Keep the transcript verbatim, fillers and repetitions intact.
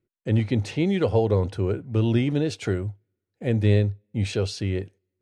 and you continue to hold on to it, believing it's true, and then you shall see it